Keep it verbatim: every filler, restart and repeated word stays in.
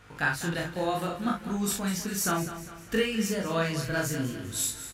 Cá sobre a cova, uma cruz com a inscrição: Três Heróis Brasileiros.